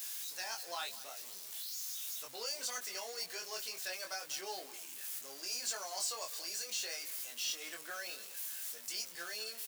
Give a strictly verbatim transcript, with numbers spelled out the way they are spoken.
that like button. The blooms aren't the only good-looking thing about jewelweed. The leaves are also a pleasing shape and shade of green. The deep green